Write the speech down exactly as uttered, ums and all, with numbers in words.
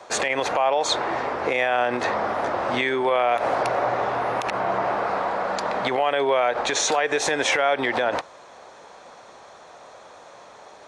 stainless bottles, and you uh, you want to uh, just slide this in the shroud and you're done.